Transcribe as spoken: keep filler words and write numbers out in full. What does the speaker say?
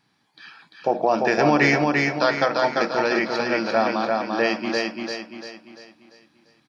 Poco antes de morir, Tucker completó la dirección del drama Ladies.